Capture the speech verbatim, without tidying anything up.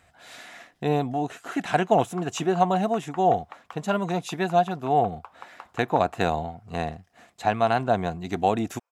예, 뭐 크게 다를 건 없습니다. 집에서 한번 해보시고 괜찮으면 그냥 집에서 하셔도 될 것 같아요. 예, 잘만 한다면 이게 머리 두